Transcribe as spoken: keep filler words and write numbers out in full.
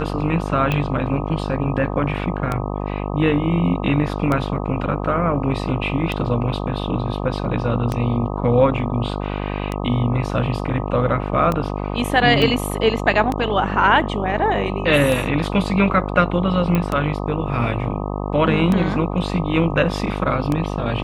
essas mensagens, mas não conseguem decodificar. E aí eles começam a contratar alguns cientistas, algumas pessoas especializadas em códigos e mensagens criptografadas. Isso era, e... eles, eles pegavam pelo rádio, era? Eles... É, eles conseguiam captar todas as mensagens pelo rádio, porém uhum. eles não conseguiam decifrar as mensagens.